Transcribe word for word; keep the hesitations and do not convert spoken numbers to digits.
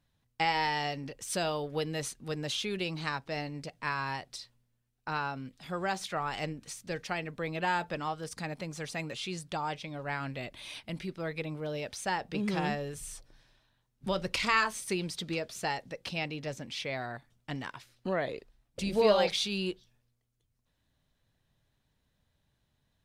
And so when this when the shooting happened at um, her restaurant, and they're trying to bring it up and all those kind of things, they're saying that she's dodging around it, and people are getting really upset because, mm-hmm. well, the cast seems to be upset that Kandi doesn't share enough. Right. Do you well, feel like she?